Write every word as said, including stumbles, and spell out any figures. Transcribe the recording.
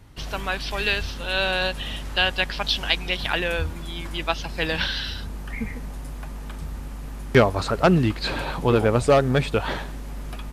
es dann mal voll ist, äh, da, da quatschen eigentlich alle wie, wie Wasserfälle. Ja, was halt anliegt. Oder wer was sagen möchte.